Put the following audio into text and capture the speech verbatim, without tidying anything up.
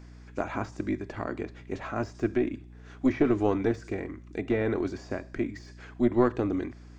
That has to be the target. It has to be. We should have won this game. Again, it was a set piece. We'd worked on them in